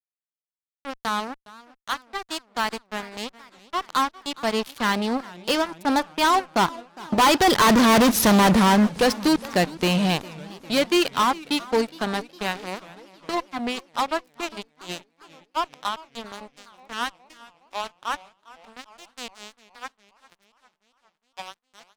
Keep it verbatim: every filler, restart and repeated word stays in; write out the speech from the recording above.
श्रोताओं, आज का इस कार्यक्रम में हम आपकी परेशानियों एवं समस्याओं का बाइबल आधारित समाधान प्रस्तुत करते हैं। यदि आपकी कोई समस्या है तो हमें अवश्य लिखिए। हम आपके मन की जांच और